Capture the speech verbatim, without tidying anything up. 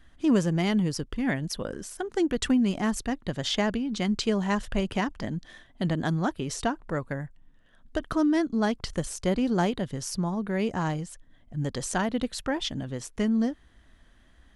He was a man whose appearance was something between the aspect of a shabby, genteel half-pay captain and an unlucky stockbroker. But Clement liked the steady light of his small gray eyes and the decided expression of his thin lips.